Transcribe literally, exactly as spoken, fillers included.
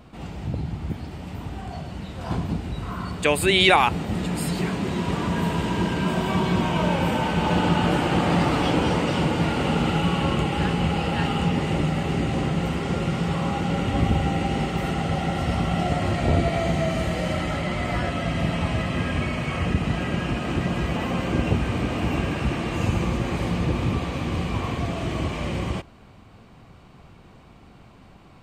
九十一啦。